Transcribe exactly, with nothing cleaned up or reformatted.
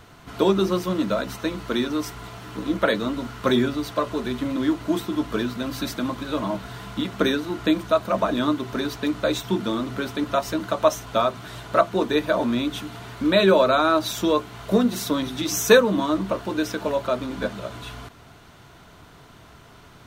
Todas as unidades têm presas, empregando presos para poder diminuir o custo do preso dentro do sistema prisional. E preso tem que estar trabalhando, preso tem que estar estudando, preso tem que estar sendo capacitado para poder realmente melhorar as suas condições de ser humano para poder ser colocado em liberdade.